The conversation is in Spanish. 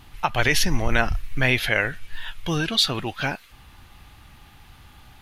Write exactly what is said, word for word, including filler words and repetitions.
Aparece Mona Mayfair, poderosa bruja.